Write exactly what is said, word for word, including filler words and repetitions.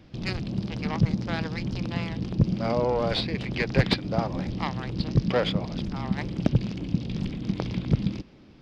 Did you want me to try to reach him there? No, uh, see if you get Dixon Donnelly. All right, sir. Press on it. All right.